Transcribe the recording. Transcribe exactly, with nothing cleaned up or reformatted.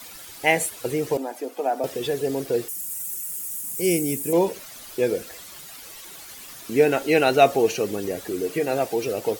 ezt az információt továbbadta, és ezért mondta, hogy én Jitró, jövök. Jön, a, jön az apósod, mondja a küldött. Jön az apósod, akkor